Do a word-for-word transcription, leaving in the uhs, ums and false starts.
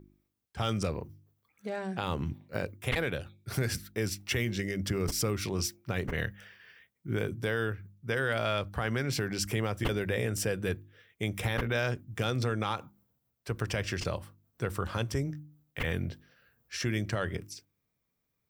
tons of them. Yeah. Um, uh, Canada is changing into a socialist nightmare. The, their their uh, prime minister just came out the other day and said that in Canada, guns are not to protect yourself. They're for hunting and shooting targets.